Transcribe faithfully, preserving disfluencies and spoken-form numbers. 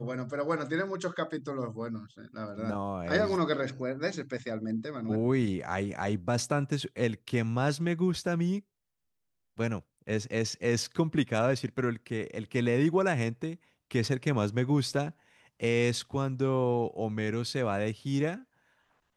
Bueno, pero bueno, tiene muchos capítulos buenos, eh, la verdad. No, ¿Hay es... alguno que recuerdes especialmente, Manuel? Uy, hay, hay bastantes. El que más me gusta a mí, bueno, es, es, es complicado decir, pero el que, el que le digo a la gente que es el que más me gusta es cuando Homero se va de gira